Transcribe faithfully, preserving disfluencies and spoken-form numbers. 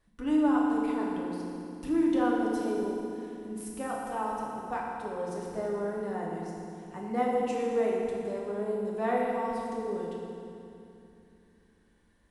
blew out the candles, threw down the table, and scalped out at the back door as if they were in earnest, and never drew rein till they were in the very heart of the wood.